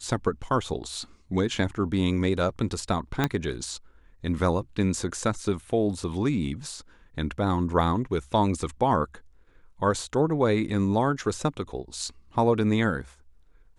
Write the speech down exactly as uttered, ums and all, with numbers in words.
separate parcels, which, after being made up into stout packages, enveloped in successive folds of leaves, and bound round with thongs of bark, are stored away in large receptacles hollowed in the earth,